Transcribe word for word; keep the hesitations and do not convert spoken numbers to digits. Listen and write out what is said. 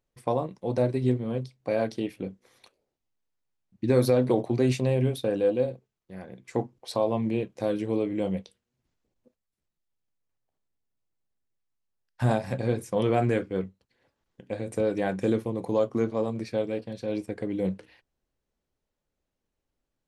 falan, o derde girmemek bayağı keyifli. Bir de özellikle okulda işine yarıyorsa hele hele, yani çok sağlam bir tercih olabiliyor Mac. Ha, evet, onu ben de yapıyorum. Evet, evet, yani telefonu, kulaklığı falan dışarıdayken şarjı takabiliyorum.